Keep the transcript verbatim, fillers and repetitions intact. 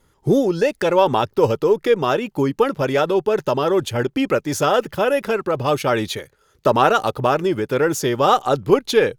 હું ઉલ્લેખ કરવા માંગતો હતો કે મારી કોઈપણ ફરિયાદો પર તમારો ઝડપી પ્રતિસાદ ખરેખર પ્રભાવશાળી છે. તમારા અખબારની વિતરણ સેવા અદ્ભુત છે.